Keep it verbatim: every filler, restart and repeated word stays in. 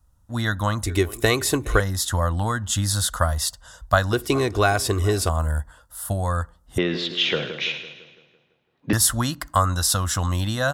We are going to give thanks and praise to our Lord Jesus Christ by lifting a glass in His honor for His church. This week on the social media,